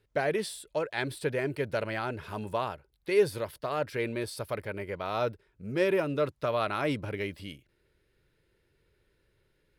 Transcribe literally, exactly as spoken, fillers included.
Paris اور Amsterdam کے درمیان ہموار، تیز رفتار ٹرین میں سفر کرنے کے بعد میرے اندر توانائی بھر گئی تھی۔